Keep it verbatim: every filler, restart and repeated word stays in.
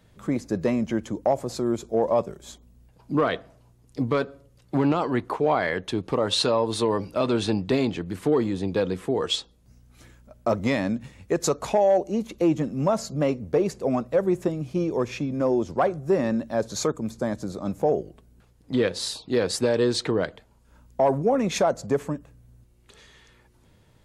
increase the danger to officers or others. Right, but we're not required to put ourselves or others in danger before using deadly force. Again, it's a call each agent must make based on everything he or she knows right then as the circumstances unfold. Yes, yes, that is correct. Are warning shots different?